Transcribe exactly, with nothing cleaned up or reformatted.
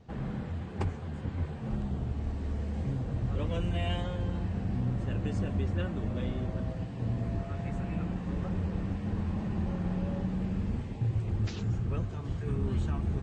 Kalau kan yang servis-servis lang doon kay Welcome to South